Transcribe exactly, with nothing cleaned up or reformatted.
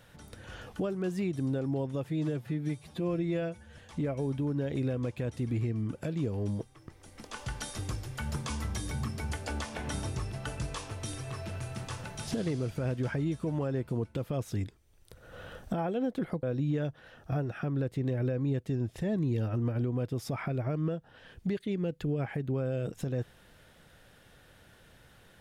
والمزيد من الموظفين في فيكتوريا يعودون إلى مكاتبهم اليوم. سليم الفهد يحييكم وعليكم التفاصيل. أعلنت الحكومة عن حملة إعلامية ثانية عن معلومات الصحة العامة بقيمة واحد وثلاثين